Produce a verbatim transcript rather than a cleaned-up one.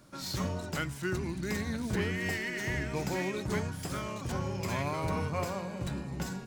and fill me with the Holy Ghost.